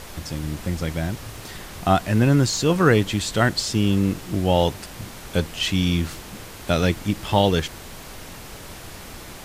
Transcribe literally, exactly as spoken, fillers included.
and things like that. Uh, and then in the Silver Age, you start seeing Walt achieve, uh, like, polish